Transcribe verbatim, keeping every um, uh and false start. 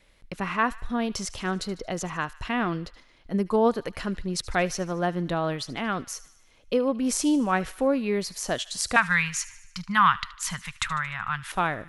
If a half pint is counted as a half pound, and the gold at the company's price of eleven dollars an ounce, it will be seen why four years of such discoveries did not set Victoria on fire.